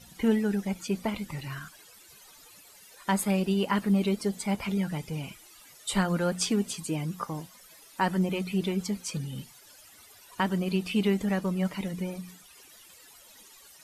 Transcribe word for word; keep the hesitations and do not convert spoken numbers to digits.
들노루같이 따르더라. 아사엘이 아브넬을 쫓아 달려가되 좌우로 치우치지 않고 아브넬의 뒤를 쫓으니 아브넬이 뒤를 돌아보며 가로되